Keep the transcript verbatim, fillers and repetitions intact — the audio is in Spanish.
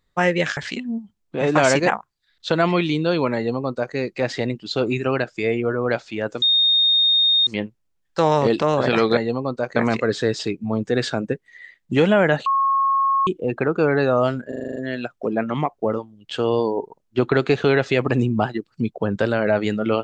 de viajar, Sí, me eh, la verdad que fascinaba. suena muy lindo y bueno, ya me contás que, que hacían incluso hidrografía y orografía también. Todo, El, o todo sea, era lo que ya me contás que me geografía. parece sí, muy interesante. Yo la verdad eh, creo que haber dado en, en la escuela, no me acuerdo mucho. Yo creo que geografía aprendí más yo por mi cuenta, la verdad, viendo los